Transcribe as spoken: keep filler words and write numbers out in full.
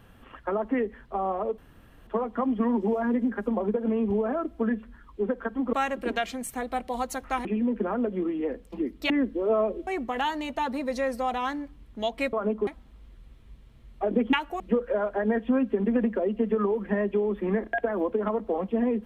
हालांकि थोड़ा कम जरूर हुआ है, लेकिन खत्म अभी तक नहीं हुआ है और पुलिस उसे खत्म कर प्रदर्शन स्थल पर पहुंच सकता है में फिलहाल लगी हुई है। क्या कोई बड़ा नेता भी विजय इस दौरान मौके पर आने को देखिए, जो एन एस यू आई चंडीगढ़ इकाई के जो लोग हैं, जो सीनियर है, वो तो यहाँ पर पहुंचे हैं।